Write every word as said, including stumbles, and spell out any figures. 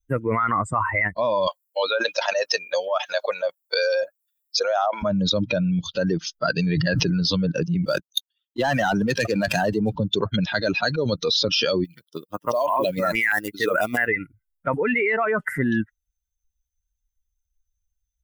بمعنى اصح يعني. اه موضوع الامتحانات ان هو احنا كنا في ثانويه عامه النظام كان مختلف، بعدين رجعت النظام القديم بعد يعني علمتك انك عادي ممكن تروح من حاجه لحاجه وما تاثرش قوي، انك تتاقلم يعني, يعني تبقى مرن. طب قول لي ايه رايك في ال...